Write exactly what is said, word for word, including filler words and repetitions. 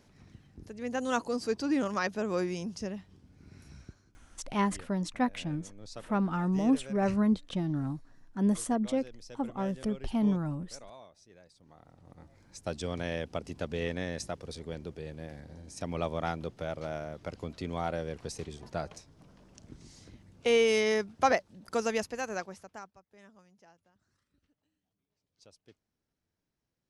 Sta diventando una consuetudine ormai per voi vincere. Ask for instructions from our most reverend general on the subject of Arthur Penrose. Stagione è partita bene, sta proseguendo bene, stiamo lavorando per, per continuare a avere questi risultati. E vabbè, cosa vi aspettate da questa tappa appena cominciata? Ci aspettiamo.